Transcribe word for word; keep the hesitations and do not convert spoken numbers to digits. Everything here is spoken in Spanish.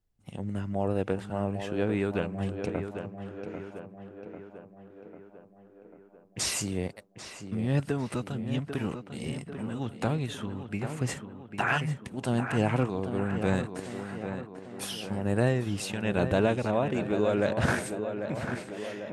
Es un amor de persona, le subió videos del Minecraft. Sí, eh, sí, a mí me gustó también, pero eh, no me gustaba que sus videos fuesen tan putamente largos, pero en verdad, su manera de edición era tal a grabar y luego a la...